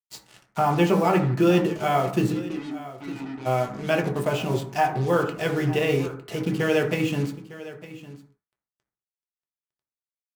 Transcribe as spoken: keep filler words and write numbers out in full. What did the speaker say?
Um, there's a lot of good uh, phys- uh, medical professionals at work every day taking care of their patients, taking care of their patients.